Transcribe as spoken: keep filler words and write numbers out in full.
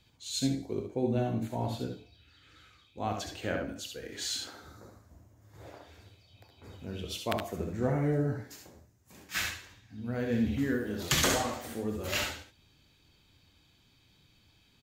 Sink with a pull down faucet. Lots of cabinet space. There's a spot for the dryer. And right in here is a spot for the